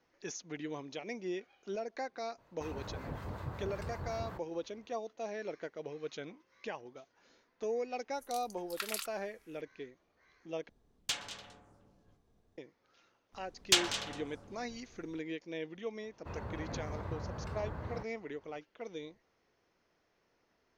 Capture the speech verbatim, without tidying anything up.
इस वीडियो में हम जानेंगे लड़का का बहुवचन कि लड़का का बहुवचन क्या होता है, लड़का का बहुवचन क्या होगा। तो लड़का का बहुवचन होता है लड़के, लड़का। आज के इस वीडियो में इतना ही, फिर मिलेंगे एक नए वीडियो में। तब तक के लिए चैनल को सब्सक्राइब कर दें, वीडियो को लाइक कर दें।